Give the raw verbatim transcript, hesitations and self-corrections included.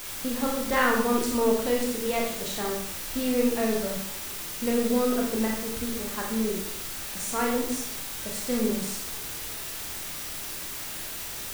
He hung down once more close to the edge of the shelf, peering over. No one of the metal people had moved. The silence, the stillness.